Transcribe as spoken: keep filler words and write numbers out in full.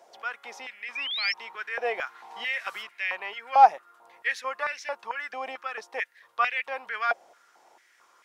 पर किसी निजी पार्टी को दे देगा, ये अभी तय नहीं हुआ है। इस होटल से थोड़ी दूरी पर स्थित पर्यटन विभाग